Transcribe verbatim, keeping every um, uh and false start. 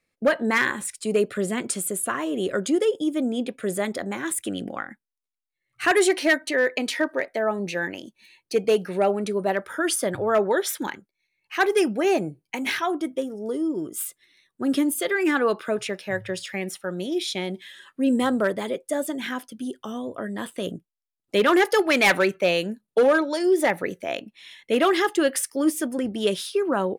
what mask do they present to society, or do they even need to present a mask anymore? How does your character interpret their own journey? Did they grow into a better person or a worse one? How did they win and how did they lose? When considering how to approach your character's transformation, remember that it doesn't have to be all or nothing. They don't have to win everything or lose everything. They don't have to exclusively be a hero